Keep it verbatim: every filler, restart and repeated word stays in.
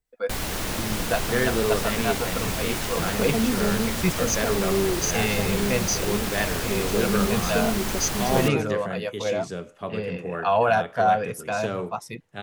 pues very little of anything existe better governance all those different issues of public import uh, collectively. So